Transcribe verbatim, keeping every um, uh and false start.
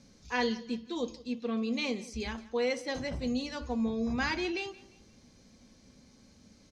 altitud y prominencia puede ser definido como un Marilyn